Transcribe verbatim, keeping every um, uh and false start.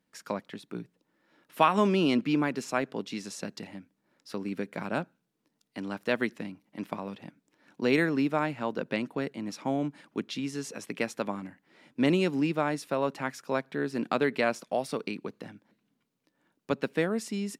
tax collector's booth. "Follow me and be my disciple," Jesus said to him. So Levi got up and left everything and followed him. Later, Levi held a banquet in his home with Jesus as the guest of honor. Many of Levi's fellow tax collectors and other guests also ate with them. But the Pharisees